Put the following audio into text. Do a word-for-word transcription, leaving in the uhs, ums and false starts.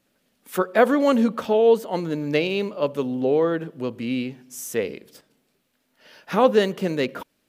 For everyone who calls on the name of the Lord will be saved. How then can they call